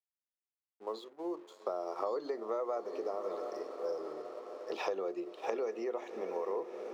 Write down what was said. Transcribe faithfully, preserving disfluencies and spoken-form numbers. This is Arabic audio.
مضبوط، فهاقول لِك بقى بعد كده عملت إيه ال الحلوة دي، الحلوة دي راحت من وراه